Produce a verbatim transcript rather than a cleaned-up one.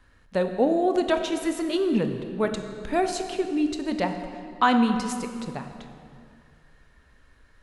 Though all the duchesses in England were to persecute me to the death, I mean to stick to that.